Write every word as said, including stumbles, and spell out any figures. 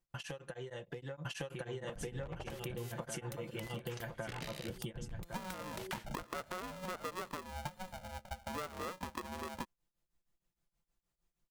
mayor caída de pelo, mayor caída de pelo que quiere un paciente que no tenga estas patologías.